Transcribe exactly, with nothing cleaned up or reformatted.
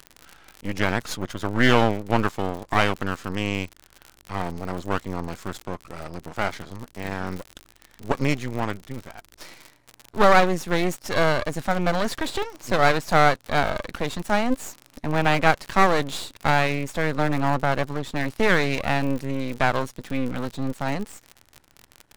eugenics, which was a real wonderful eye-opener for me um, when I was working on my first book, uh, Liberal Fascism. And what made you want to do that? Well, I was raised uh, as a fundamentalist Christian, so I was taught uh, creation science. And when I got to college, I started learning all about evolutionary theory and the battles between religion and science.